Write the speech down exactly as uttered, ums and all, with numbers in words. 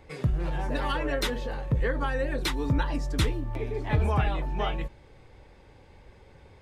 No, I ain't never been shy. Everybody there was nice to me. Martin, Martin.